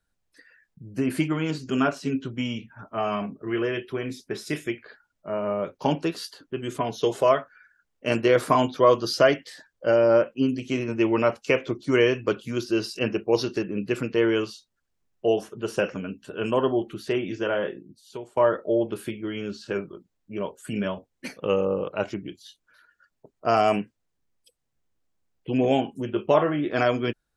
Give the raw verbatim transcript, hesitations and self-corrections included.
The figurines do not seem to be um, related to any specific uh, context that we found so far, and they're found throughout the site, uh, indicating that they were not kept or curated, but used as and deposited in different areas of the settlement. Uh, notable to say is that I, so far all the figurines have, you know, female uh, attributes. Um, to move on with the pottery, and I'm going